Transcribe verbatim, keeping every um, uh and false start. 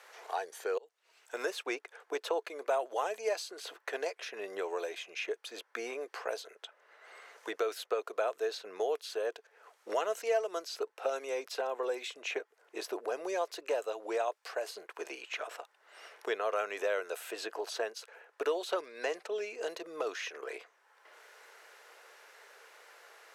I'm Phil, and this week we're talking about why the essence of connection in your relationships is being present. We both spoke about this, and Maud said, one of the elements that permeates our relationship is that when we are together, we are present with each other. We're not only there in the physical sense, but also mentally and emotionally.